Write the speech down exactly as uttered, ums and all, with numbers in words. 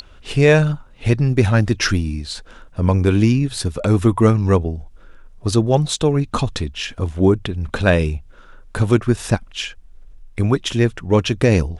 Here, hidden behind the trees, among the leaves of overgrown rubble, was a one-storey cottage of wood and clay, covered with thatch, in which lived Roger Gale,